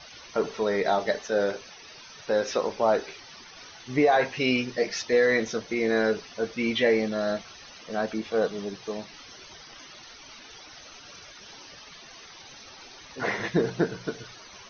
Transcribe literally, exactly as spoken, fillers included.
hopefully I'll get to the sort of like V I P experience of being a, a D J in a in Ibiza. That'd be really cool.